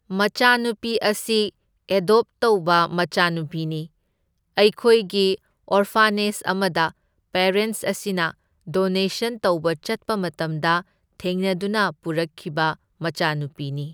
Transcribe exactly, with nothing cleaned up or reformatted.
ꯃꯆꯥꯅꯨꯄꯤ ꯑꯁꯤ ꯑꯦꯗꯣꯞ ꯇꯧꯕ ꯃꯆꯥꯅꯨꯄꯤꯅꯤ, ꯑꯩꯈꯣꯏꯒꯤ ꯑꯣꯔꯐꯥꯅꯦꯖ ꯑꯃꯗ ꯄꯦꯔꯦꯟꯁ ꯑꯁꯤꯅ ꯗꯣꯅꯦꯁꯟ ꯇꯧꯕ ꯆꯠꯄ ꯃꯇꯝꯗ ꯊꯦꯡꯅꯗꯨꯅ ꯄꯨꯔꯛꯈꯤꯕ ꯃꯆꯥꯅꯨꯄꯤꯅꯤ꯫